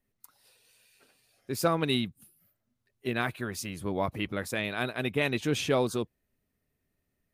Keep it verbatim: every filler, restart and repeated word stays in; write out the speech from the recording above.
there's so many inaccuracies with what people are saying. And, and again, it just shows up